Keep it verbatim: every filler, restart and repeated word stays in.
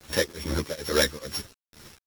Technically, look at the records.